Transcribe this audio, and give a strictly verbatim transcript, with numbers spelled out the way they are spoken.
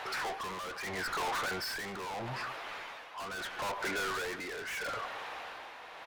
for promoting his girlfriend's singles on his popular radio show.